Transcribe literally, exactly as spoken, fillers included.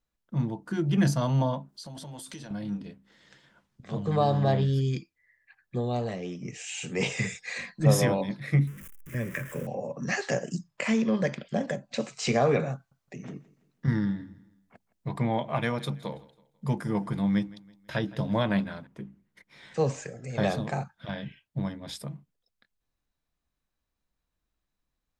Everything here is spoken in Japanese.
うん、僕、ギネスあんまそもそも好きじゃないんで、あ僕もあんまのーり飲まないですね。その、ですよね。なんかこう、なんか一回飲んだけど、なんかちょっと違うよなっていう。うん。僕もあれはちょっとごくごく飲めたいと思わないなってそうっすよね。最初、なんか、はい、思いました。